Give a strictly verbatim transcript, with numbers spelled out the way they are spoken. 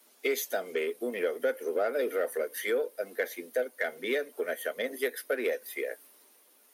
És també un lloc de trobada i reflexió en què s'intercanvien coneixements i experiències.